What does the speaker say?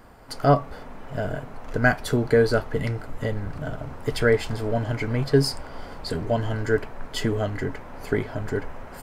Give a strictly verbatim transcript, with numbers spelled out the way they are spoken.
up. Uh, the map tool goes up in, in, in uh, iterations of one hundred meters, so one hundred, two hundred, three hundred,